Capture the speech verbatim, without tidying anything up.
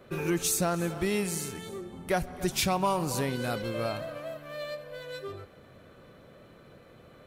Rüksəni biz qətti kaman Zeynəbivə.